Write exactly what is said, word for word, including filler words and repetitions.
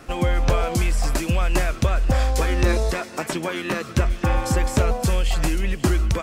Don't worry about me, she's the one that bad. Why you like that? Auntie, why you like that? Sex out on, she did really break back.